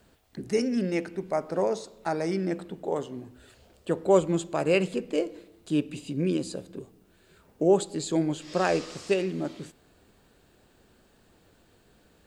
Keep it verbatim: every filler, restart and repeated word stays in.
δεν είναι εκ του πατρός, αλλά είναι εκ του κόσμου. Και ο κόσμος παρέρχεται και οι επιθυμίες αυτού. Ώστις όμως πράει το θέλημα του